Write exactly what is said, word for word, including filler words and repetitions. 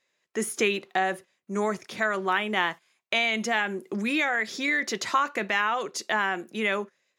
the state of North Carolina. And um, we are here to talk about, um, you know,